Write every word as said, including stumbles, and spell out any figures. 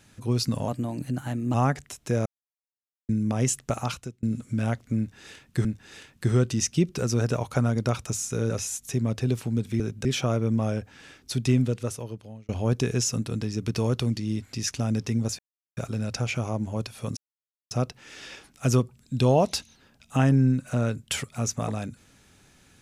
Größenordnung in einem Markt, der meist beachteten Märkten ge- gehört, die es gibt. Also hätte auch keiner gedacht, dass äh, das Thema Telefon mit W D-Scheibe mal zu dem wird, was eure Branche heute ist und, und diese Bedeutung, die dieses kleine Ding, was wir alle in der Tasche haben, heute für uns hat. Also dort ein, äh, erstmal allein